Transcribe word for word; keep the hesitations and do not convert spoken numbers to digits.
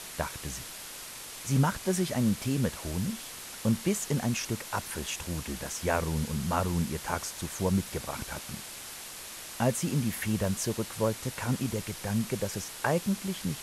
dachte sie. Sie machte sich einen Tee mit Honig und biss in ein Stück Apfelstrudel, das Jarun und Marun ihr tags zuvor mitgebracht hatten. Als sie in die Federn zurück wollte, kam ihr der Gedanke, dass es eigentlich nicht